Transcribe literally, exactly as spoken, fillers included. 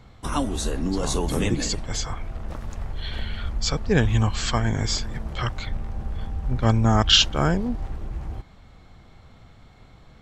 Pause nur so, so wenig. Desto besser. Was habt ihr denn hier noch Feines? Ihr Pack. Ein Granatstein.